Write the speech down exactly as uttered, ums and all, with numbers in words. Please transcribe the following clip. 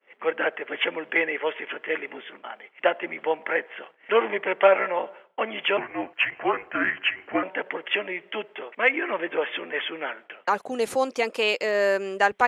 Guardate, facciamo il bene ai vostri fratelli musulmani, datemi buon prezzo. Loro mi preparano ogni giorno cinquanta e cinquanta porzioni di tutto, ma io non vedo nessun, nessun altro. Alcune fonti anche eh, dal Pakistan